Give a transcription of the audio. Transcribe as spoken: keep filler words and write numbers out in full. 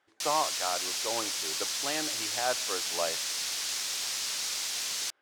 thought God was going to, the plan that he had for his life.